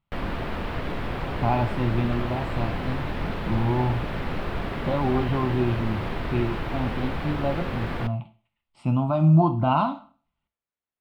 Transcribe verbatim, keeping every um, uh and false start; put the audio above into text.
Cara, você vê no lugar certo, né? Eu, até hoje eu vejo que é um trem que leva tempo, né? Você não vai mudar